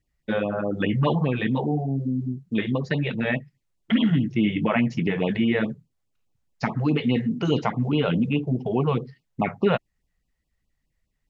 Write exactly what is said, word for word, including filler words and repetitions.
ờ, lấy mẫu thôi, lấy mẫu lấy mẫu xét nghiệm thôi ấy. Thì bọn anh chỉ việc là đi ờ, chọc mũi bệnh nhân, tức là chọc mũi ở những cái khu phố thôi, mà tức là